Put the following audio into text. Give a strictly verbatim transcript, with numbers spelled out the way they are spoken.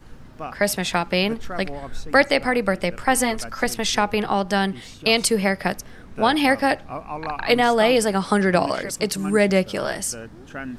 Christmas shopping, like birthday party, birthday presents, Christmas shopping all done, and two haircuts. One haircut in L A is like one hundred dollars. It's ridiculous.